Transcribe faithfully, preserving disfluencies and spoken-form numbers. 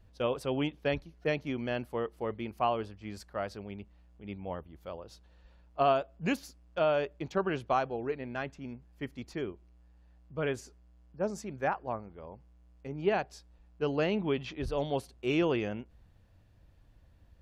So, so we thank you, thank you, men, for, for being followers of Jesus Christ, and we need, we need more of you fellas. Uh, this uh, Interpreter's Bible, written in nineteen fifty-two, but it doesn't seem that long ago, and yet the language is almost alien